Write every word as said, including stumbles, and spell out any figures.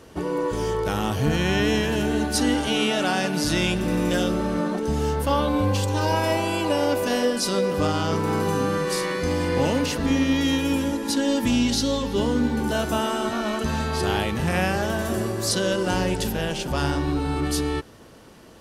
Da hörte er ein Singen von steiler Felsenwand und spürte, wie so wunderbar sein Herzeleid verschwand.